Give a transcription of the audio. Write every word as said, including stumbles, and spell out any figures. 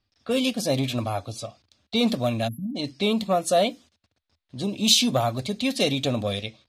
कहिलेको चाहिँ रिटर्न भएको छ टेन्थ भनिरहेको टेन्थमा चाहिँ जुन इस्यु भएको थियो त्यो चाहिँ रिटर्न भयो रे